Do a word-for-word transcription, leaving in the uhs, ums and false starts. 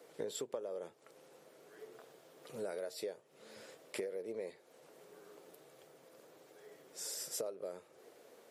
en su palabra. La gracia que redime, salva